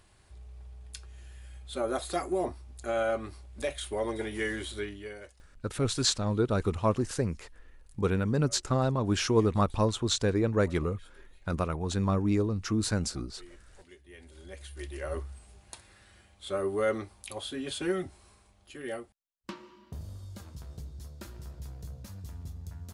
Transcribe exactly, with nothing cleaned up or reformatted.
So that's that one. Um, next one I'm going to use the... Uh... At first astounded, I could hardly think, but in a minute's time I was sure that my pulse was steady and regular, and that I was in my real and true senses. Probably at the end of the next video. So um, I'll see you soon. Cheerio.